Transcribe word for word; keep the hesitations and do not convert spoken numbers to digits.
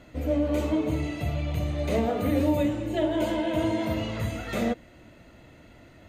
Every winter